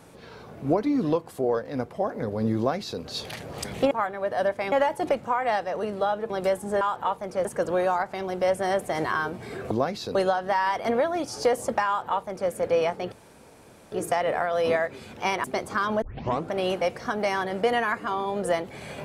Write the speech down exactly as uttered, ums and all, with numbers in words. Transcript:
What do you look for in a partner when you license? You partner with other families. Yeah, that's a big part of it. We love family businesses, authenticity, because we are a family business, and um, license. We love that. And really, it's just about authenticity. I think you said it earlier, and I spent time with the company. They've come down and been in our homes, and